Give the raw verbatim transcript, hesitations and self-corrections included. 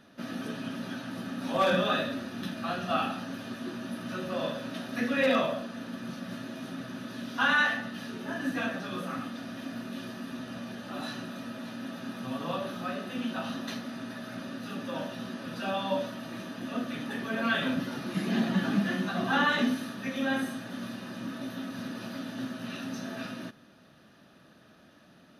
おいおい、あんた、ちょっと、来てくれよ。はい、何ですか、課長さん。あ、喉渇いてみた。ちょっと、お茶を持ってきてくれないの。はい、できます。